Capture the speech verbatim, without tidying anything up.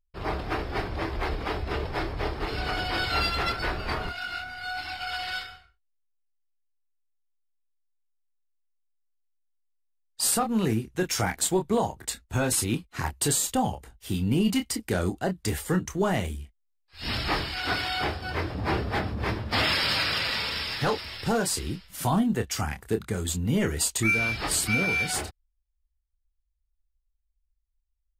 Suddenly, the tracks were blocked. Percy had to stop. He needed to go a different way. Help Percy find the track that goes nearest to the smallest